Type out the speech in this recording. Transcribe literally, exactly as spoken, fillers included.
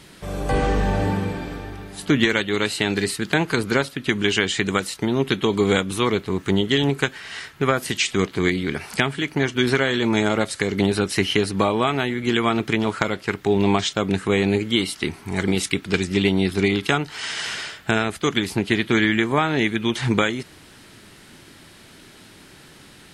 В студии Радио России Андрей Светенко. Здравствуйте. В ближайшие двадцать минут итоговый обзор этого понедельника, двадцать четвёртого июля. Конфликт между Израилем и арабской организацией Хезболла на юге Ливана принял характер полномасштабных военных действий. Армейские подразделения израильтян вторглись на территорию Ливана и ведут бои